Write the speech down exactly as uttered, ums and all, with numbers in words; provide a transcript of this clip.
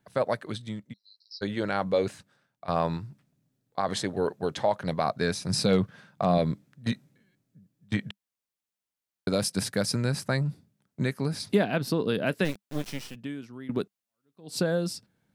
I felt like it was you. So you and I both, um, obviously, we're we're talking about this, and so um, do, do, do with us discussing this thing, Nicholas? Yeah, absolutely. I think what you should do is read what the article says,